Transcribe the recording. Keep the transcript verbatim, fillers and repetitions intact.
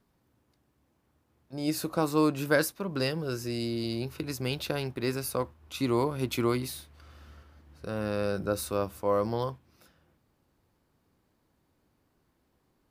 E isso causou diversos problemas e infelizmente a empresa só tirou, retirou isso é, da sua fórmula.